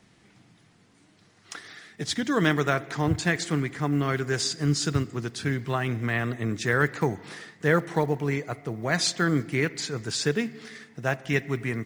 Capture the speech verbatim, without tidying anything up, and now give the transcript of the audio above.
It's good to remember that context when we come now to this incident with the two blind men in Jericho. They're probably at the western gate of the city. That gate would be